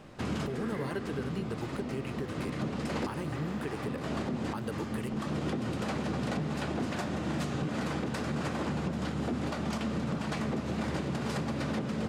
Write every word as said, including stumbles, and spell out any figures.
போன வாரத்திலிருந்து இந்த புக்கை தேடிட்டு இருக்கேன், ஆனா இன்னும் கிடைக்கல. அந்த புக் கிடைக்கும்.